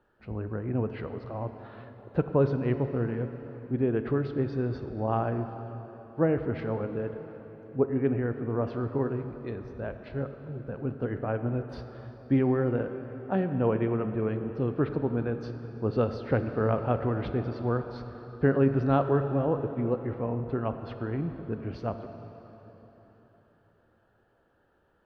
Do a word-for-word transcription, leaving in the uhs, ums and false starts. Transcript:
Julie Ray, you know what the show was called. It took place on April thirtieth. We did a Twitter Spaces live right after the show ended. What you're going to hear for the rest of the recording is that show that went thirty-five minutes. Be aware that I have no idea what I'm doing. So the first couple of minutes was us trying to figure out how Twitter Spaces works. Apparently it does not work well if you let your phone turn off the screen, then just stop